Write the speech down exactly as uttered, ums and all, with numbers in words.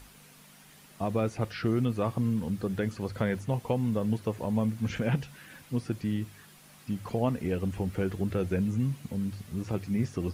Aber es hat schöne Sachen und dann denkst du, was kann jetzt noch kommen? Dann musst du auf einmal mit dem Schwert musst du die, die Kornähren vom Feld runtersensen und das ist halt die nächste